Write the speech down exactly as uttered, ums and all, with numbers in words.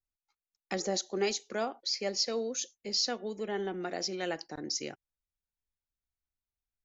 Es desconeix, però, si el seu ús és segur durant l'embaràs i la lactància.